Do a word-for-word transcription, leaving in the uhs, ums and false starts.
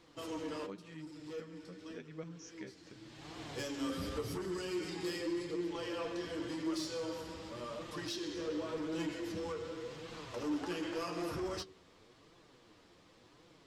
Oggi è un torneo di basket. And uh, the free reign he gave me to play out there and be myself. Uh, appreciate that, Wide. Thank you for it. I want to thank God for it.